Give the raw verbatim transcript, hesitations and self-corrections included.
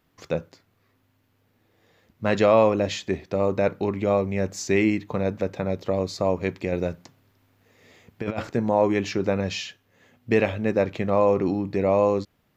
افتد. مجالش ده تا در عریانیت سیر کند و تنت را صاحب گردد. به وقت مایل شدنش برهنه در کنار او دراز